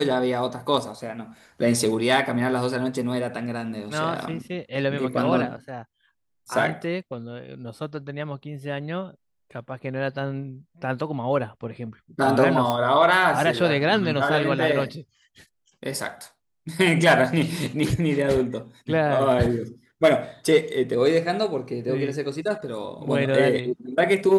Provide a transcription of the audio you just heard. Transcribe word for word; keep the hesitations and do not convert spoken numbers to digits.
ya había otras cosas, o sea, no, la inseguridad de caminar a las doce de la noche no era tan grande, o No, sea, sí, sí, es lo mismo de que ahora. O cuando, sea, exacto, antes, cuando eh, nosotros teníamos quince años, capaz que no era tan tanto como ahora, por ejemplo. tanto Ahora como no. ahora, ahora, Ahora sí, yo de la- grande no salgo a la lamentablemente, noche. exacto, claro, ni, ni, ni de adulto, Claro. ay Dios. Bueno, che, eh, te voy dejando porque tengo que ir a Sí. hacer cositas, pero bueno, Bueno, eh, dale. la verdad que estuvo